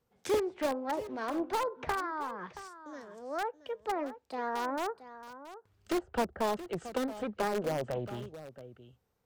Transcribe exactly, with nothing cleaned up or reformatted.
Tim from White Mum Podcast. What about This podcast is sponsored by Well Baby.